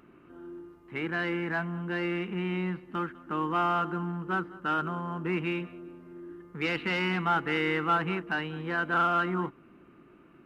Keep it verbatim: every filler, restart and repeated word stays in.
स्थिरैरङ्गैः स्तुष्टुवागुंसस्तनूभिः व्यशेम देवहितं यदायुः